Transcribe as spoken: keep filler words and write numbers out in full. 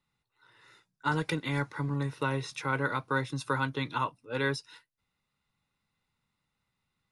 Alaskan Air primarily flies charter operations for Hunting Outfitters.